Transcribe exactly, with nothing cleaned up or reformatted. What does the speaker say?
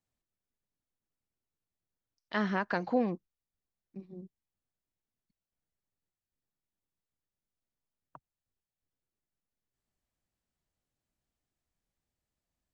Ajá, Cancún. Ujú.